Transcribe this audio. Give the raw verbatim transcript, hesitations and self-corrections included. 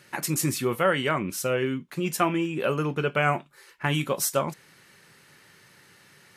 acting since you were very young. So can you tell me a little bit about how you got started?